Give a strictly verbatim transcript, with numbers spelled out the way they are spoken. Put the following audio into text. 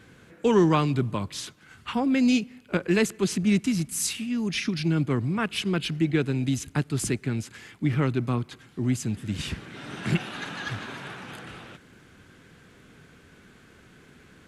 all around the box. How many uh, less possibilities? It's huge, huge number, much, much bigger than these attoseconds we heard about recently.